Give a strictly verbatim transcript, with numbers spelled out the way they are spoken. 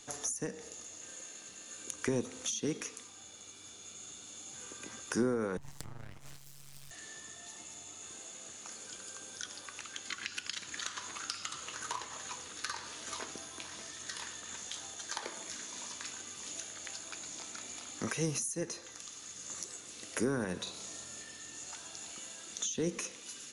Sit. Good. Shake. Good. Okay, sit. Good. Shake.